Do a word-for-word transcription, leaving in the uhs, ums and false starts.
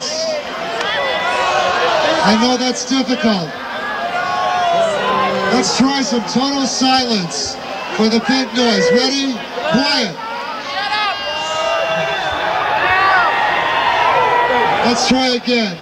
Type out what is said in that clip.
I know that's difficult. Let's try some total silence for the pink noise. Ready? Quiet. Let's try again.